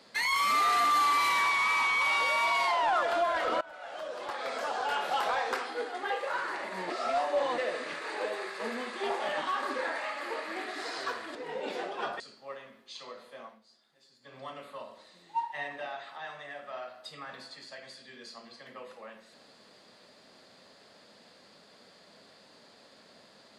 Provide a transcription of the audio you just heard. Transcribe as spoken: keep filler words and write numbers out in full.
Supporting short films. This has been wonderful. And uh, I only have uh, T-minus two seconds to do this, so I'm just going to go for it.